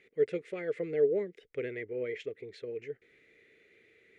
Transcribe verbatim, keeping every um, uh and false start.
or took fire from their warmth," put in a boyish-looking soldier.